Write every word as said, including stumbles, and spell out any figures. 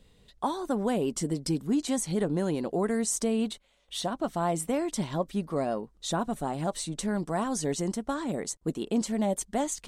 All the way to the did we just hit a million orders stage. Shopify's there to help you grow. Shopify helps you turn browsers into buyers with the internet's best